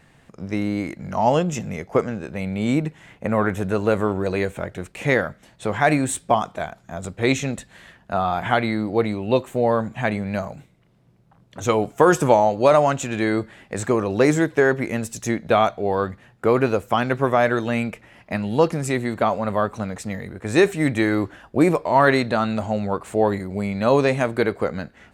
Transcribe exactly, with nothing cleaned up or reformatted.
the knowledge and the equipment that they need in order to deliver really effective care. So how do you spot that as a patient? Uh, how do you, what do you look for? How do you know? So first of all, what I want you to do is go to laser therapy institute dot org, go to the Find a Provider link, and look and see if you've got one of our clinics near you. Because if you do, we've already done the homework for you. We know they have good equipment.